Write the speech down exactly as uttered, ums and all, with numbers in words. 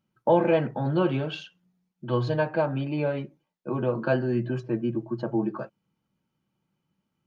Horren ondorioz, dozenaka milioi euro galdu dituzte diru-kutxa publikoek.